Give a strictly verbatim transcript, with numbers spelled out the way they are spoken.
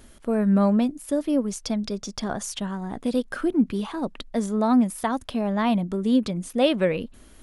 For a moment, Sylvia was tempted to tell Estralla that it couldn't be helped as long as South Carolina believed in slavery.